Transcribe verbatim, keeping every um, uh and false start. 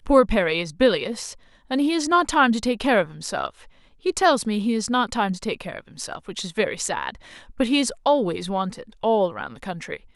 Poor Perry is bilious, and he has not time to take care of himself. He tells me he has not time to take care of himself, which is very sad, but he is always wanted, all around the country.